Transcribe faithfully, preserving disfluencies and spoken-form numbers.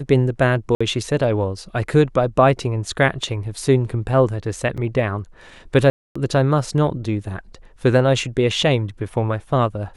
been the bad boy she said I was. I could, by biting and scratching, have soon compelled her to set me down, but I thought that I must not do that, for then I should be ashamed before my father,